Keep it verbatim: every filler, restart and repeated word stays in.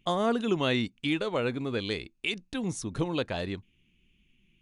ആളുകളുമായി ഇടപഴകുന്നതല്ലേ ഏറ്റവും സുഖമുള്ള കാര്യം.